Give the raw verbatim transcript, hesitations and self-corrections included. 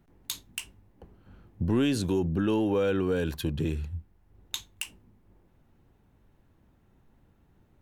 Breeze go blow well well today.